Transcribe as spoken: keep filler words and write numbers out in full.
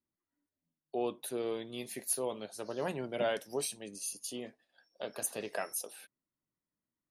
От неинфекционных заболеваний умирает восемь из десяти костариканцев.